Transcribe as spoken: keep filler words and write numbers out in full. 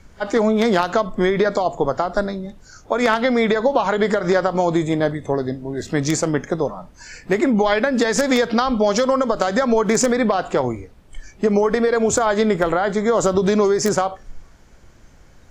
बातें हुई हैं, यहाँ का मीडिया तो आपको बताता नहीं है, और यहाँ के मीडिया को बाहर भी कर दिया था मोदी जी ने अभी थोड़े दिन इसमें जी समिट के दौरान। लेकिन बाइडेन जैसे वियतनाम पहुंचे उन्होंने बता दिया मोदी से मेरी बात क्या हुई है। ये मोदी मेरे मुंह से आज ही निकल रहा है, क्योंकि असदुद्दीन ओवैसी साहब